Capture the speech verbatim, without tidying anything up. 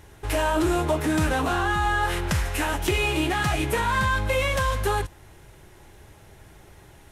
買う僕らは垣に泣いた